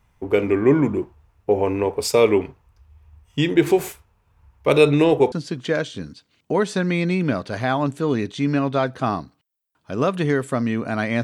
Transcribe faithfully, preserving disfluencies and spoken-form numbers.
gando lolluɗo o honno ko Saloum. Yimɓe fof padatno ko suggestions or send me an email to hal and philly at gmail dot com. I love to hear from you and I answer